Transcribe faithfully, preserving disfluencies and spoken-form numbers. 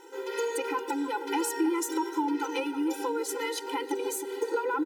即刻登入 s b s dot com dot a u forward slash cantonese 瀏覽